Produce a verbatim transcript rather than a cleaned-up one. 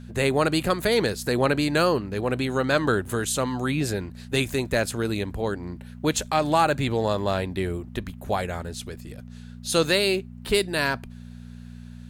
They want to become famous. They want to be known. They want to be remembered for some reason. They think that's really important, which a lot of people online do, to be quite honest with you. So they kidnap